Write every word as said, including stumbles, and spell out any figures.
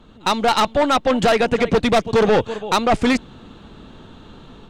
আমরা আপন আপন জায়গা থেকে প্রতিবাদ করব। আমরা ফিলিস্তিন